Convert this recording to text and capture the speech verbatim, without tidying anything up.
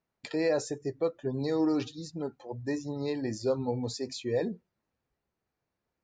créé à cette époque le néologisme pour désigner les hommes homosexuels.